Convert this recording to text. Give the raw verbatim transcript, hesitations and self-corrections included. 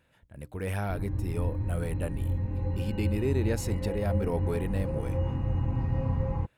na nĩ kũrehaga gĩtĩo na wendani. Ihinda-inĩ rĩrĩ rĩa century ya mĩrongo ĩrĩ na ĩmwe,